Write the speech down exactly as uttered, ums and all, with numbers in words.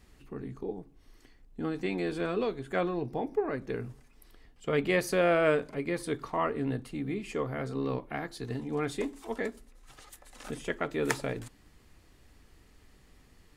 It's pretty cool. The only thing is, uh, look, it's got a little bumper right there. So I guess uh, I guess the car in the T V show has a little accident. You want to see? Okay. Let's check out the other side.